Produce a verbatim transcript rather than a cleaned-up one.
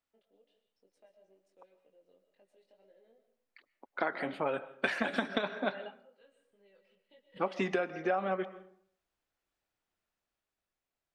Tot, so zweitausendzwölf oder so. Kannst du dich daran erinnern? Auf gar keinen Fall. Wer lacht ist? Nee, okay. Doch, die, Da- die Dame habe ich